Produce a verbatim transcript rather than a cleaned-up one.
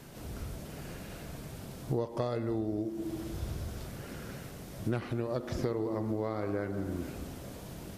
وقالوا نحن أكثر أموالا